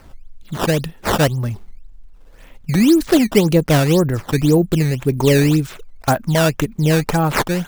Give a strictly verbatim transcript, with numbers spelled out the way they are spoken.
he said suddenly. "Do you think you'll get that order for the opening of the grave at Market Milcaster?"